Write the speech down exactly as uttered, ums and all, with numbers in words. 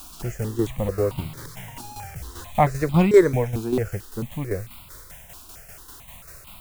Еще не здесь поработать. А, кстати, в Гальере можно заехать в контуре.